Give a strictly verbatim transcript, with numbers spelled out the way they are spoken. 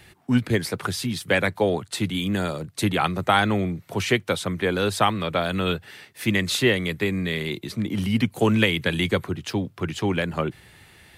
udpensler præcis, hvad der går til de ene og til de andre. Der er nogle projekter, som bliver lavet sammen, og der er noget finansiering af den øh, sådan elite grundlag, der ligger på de to, på de to landhold.